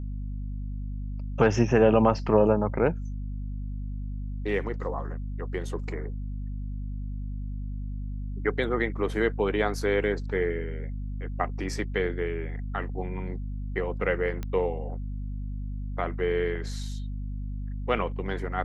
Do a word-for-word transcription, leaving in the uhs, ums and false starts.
Pues sí, sería lo más probable, ¿no crees? Y es muy probable. Yo pienso que, yo pienso que inclusive podrían ser este, eh, partícipes de algún que otro evento, tal vez, bueno, tú mencionaste